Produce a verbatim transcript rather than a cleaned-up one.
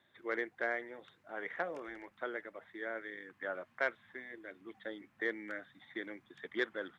cuarenta años ha dejado de demostrar la capacidad de, de adaptarse. Las luchas internas hicieron que se pierda el